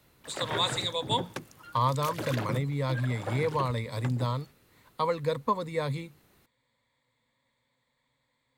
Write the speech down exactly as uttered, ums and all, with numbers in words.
வாசிங்க பாப்போம். ஆதாம் தன் மனைவியாகிய ஏவாளை அறிந்தான். அவள் கர்ப்பவதியாகி